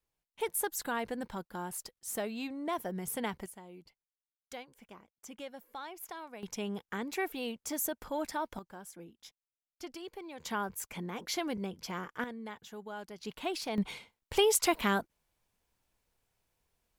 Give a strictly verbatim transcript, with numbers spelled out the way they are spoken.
Hit subscribe on the podcast so you never miss an episode. Don't forget to give a five-star rating and review to support our podcast reach. To deepen your child's connection with nature and natural world education, please check out